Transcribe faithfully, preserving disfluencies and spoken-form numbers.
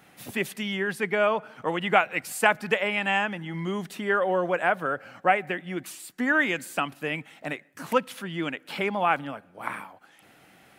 fifty years ago, or when you got accepted to A and M and you moved here or whatever, right? There, you experienced something and it clicked for you and it came alive and you're like, wow.